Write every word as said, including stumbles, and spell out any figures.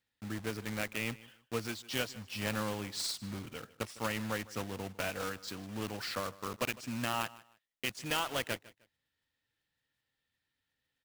revisiting that game, was it's just generally smoother. The frame rate's a little better. It's a little sharper, but it's not. It's not like a